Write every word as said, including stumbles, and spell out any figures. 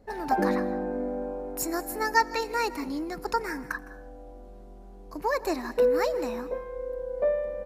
なのだから、血のつながっていない他人のことなんか覚えてるわけないんだよ。